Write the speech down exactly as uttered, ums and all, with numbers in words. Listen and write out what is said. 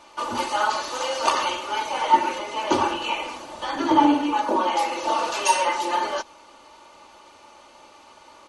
Tanto de la víctima como de la